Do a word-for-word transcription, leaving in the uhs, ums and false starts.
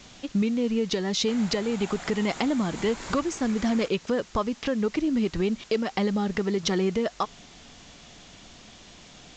මින්නේරිය ජලාශයෙන් ජලය නිකුත් කරන ඇල මාර්ග ගොවි සංවිධාන එක්ව පවිත්‍ර නොකිරීම හේතුවෙන් එම ඇල මාර්ගවල ජලයද